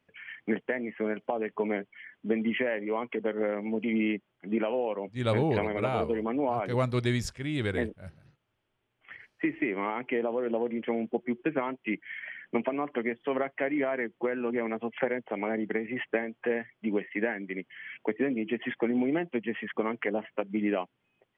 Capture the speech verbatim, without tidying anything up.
nel tennis o nel padel, come ben dicevi, o anche per motivi di lavoro, di lavoro, bravo, manuali. Anche quando devi scrivere. Eh, sì, sì, ma anche lavori, lavori diciamo, un po' più pesanti non fanno altro che sovraccaricare quello che è una sofferenza magari preesistente di questi tendini. Questi tendini gestiscono il movimento e gestiscono anche la stabilità.